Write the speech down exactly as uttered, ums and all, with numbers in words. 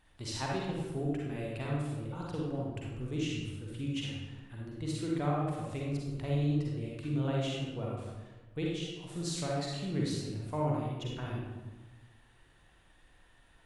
This habit of thought may account for the utter want of provision for the future and the disregard for things pertaining to the accumulation of wealth, which often strikes curiously a foreigner in Japan.